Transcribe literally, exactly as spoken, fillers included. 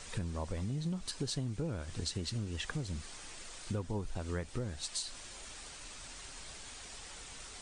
Can robin is not the same bird as his English cousin, though both have red breasts.